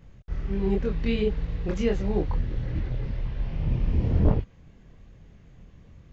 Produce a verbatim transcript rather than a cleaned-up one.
Не тупи. Где звук?